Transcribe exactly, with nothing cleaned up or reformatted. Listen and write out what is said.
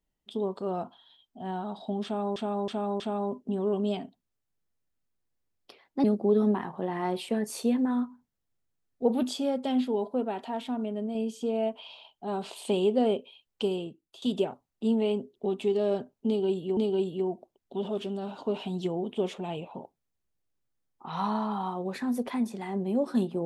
做个呃红烧烧烧烧牛肉面。那牛骨头买回来需要切吗？我不切，但是我会把它上面的那一些呃肥的给剔掉，因为我觉得那个油那个油骨头真的会很油，做出来以后。哦，我上次看起来没有很油。